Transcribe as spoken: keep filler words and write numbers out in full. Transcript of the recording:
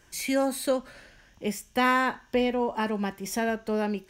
Delicioso, está pero aromatizada toda mi